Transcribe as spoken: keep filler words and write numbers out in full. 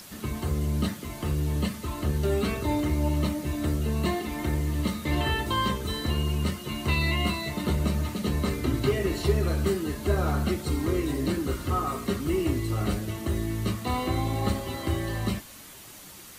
Get a shiver in the dark, it's raining in the park, but meantime